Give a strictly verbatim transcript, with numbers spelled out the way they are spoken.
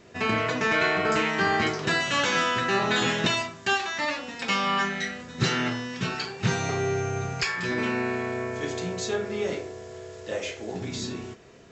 fifteen seventy-eight dash four B C.